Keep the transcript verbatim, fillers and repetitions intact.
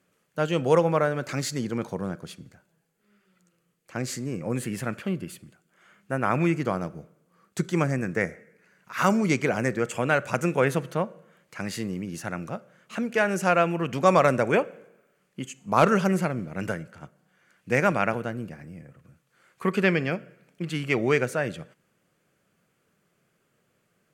나중에 뭐라고 말하냐면 당신의 이름을 거론할 것입니다. 당신이 어느새 이 사람 편이 돼 있습니다. 난 아무 얘기도 안 하고 듣기만 했는데 아무 얘기를 안 해도요, 전화를 받은 거에서부터 당신이 이미 이 사람과 함께하는 사람으로 누가 말한다고요? 이 말을 하는 사람이 말한다니까. 내가 말하고 다니는 게 아니에요, 여러분. 그렇게 되면요, 이제 이게 오해가 쌓이죠.